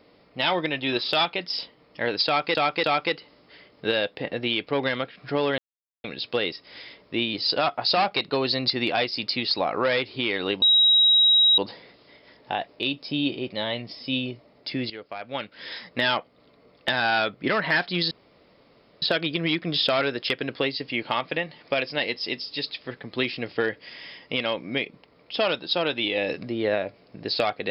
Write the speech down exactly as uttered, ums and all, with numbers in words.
Now we're going to do the sockets, or the socket, socket, socket, the the program controller and displays. The so socket goes into the I C two slot right here, labeled uh, A T eight nine C two zero five one. Now, uh, you don't have to use a socket. You can you can just solder the chip into place if you're confident, but it's not. It's it's just for completion of for, you know, solder the solder the uh, the uh, the socket.